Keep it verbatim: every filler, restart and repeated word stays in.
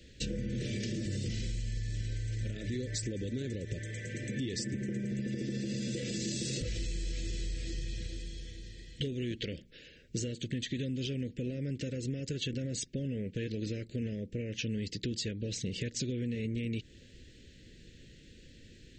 Radio Slobodna Evropa. Vijesti. Dobro jutro. Zastupnički dom državnog parlamenta razmatrat će danas ponovo prijedlog zakona o proračunu institucija Bosne i Hercegovine i njenih